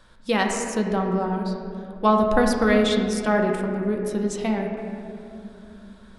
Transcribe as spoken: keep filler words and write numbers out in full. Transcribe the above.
Yes, said Danglars, while the perspiration started from the roots of his hair.